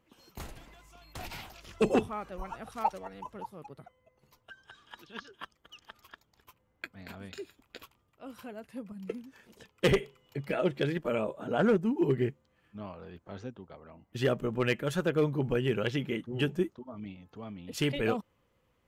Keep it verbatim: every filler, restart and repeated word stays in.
Jodate, vale, jodate, vale, por hijo de puta. Venga, ve. Ojalá te manen. Eh, Caos, ¿qué has disparado? ¿Al Lalo tú o qué? No, le disparaste tú, cabrón. Sí, pero pone Caos ha atacado a un compañero, así que tú, yo te... Tú a mí, tú a mí. Sí, pero...